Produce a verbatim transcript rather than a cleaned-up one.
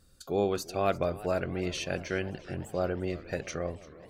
The score was tied by Vladimir Shadrin and Vladimir Petrov.